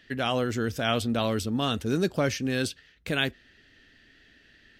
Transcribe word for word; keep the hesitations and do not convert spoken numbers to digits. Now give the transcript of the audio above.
dollars or one thousand dollars a month. And then the question is, can I